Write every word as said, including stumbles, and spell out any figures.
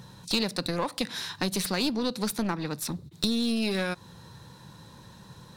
теле, в татуировке, эти слои будут восстанавливаться. И